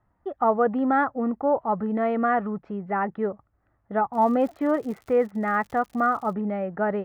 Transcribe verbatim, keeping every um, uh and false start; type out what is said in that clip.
अवधिमा उनको अभिनयमा रुचि जाग्यो र अमेच्योर स्टेज नाटकमा अभिनय गरे।